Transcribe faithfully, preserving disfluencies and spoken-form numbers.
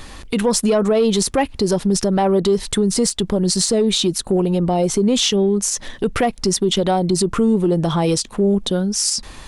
It was the outrageous practice of Mister Meredith to insist upon his associates calling him by his initials, a practice which had earned his approval in the highest quarters.